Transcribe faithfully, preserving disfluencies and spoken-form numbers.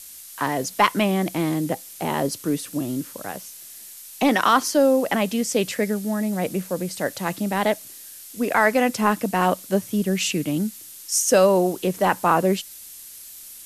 as Batman and as Bruce Wayne for us. And also, and I do say trigger warning right before we start talking about it, we are going to talk about the theater shooting. So if that bothers